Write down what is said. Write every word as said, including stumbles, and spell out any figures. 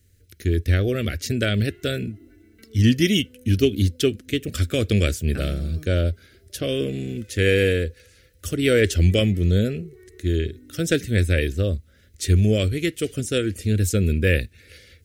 그 대학원을 마친 다음에 했던 일들이 유독 이쪽에 좀 가까웠던 것 같습니다. 아. 그러니까 처음 제 커리어의 전반부는 그 컨설팅 회사에서 재무와 회계 쪽 컨설팅을 했었는데